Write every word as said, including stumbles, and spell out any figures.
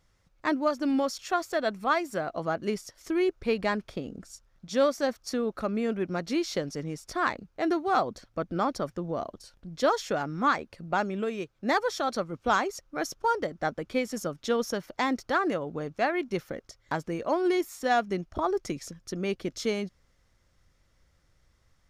and was the most trusted advisor of at least three pagan kings. Joseph too communed with magicians in his time, in the world but not of the world. Joshua Mike Bamiloye, never short of replies, responded that the cases of Joseph and Daniel were very different, as they only served in politics to make a change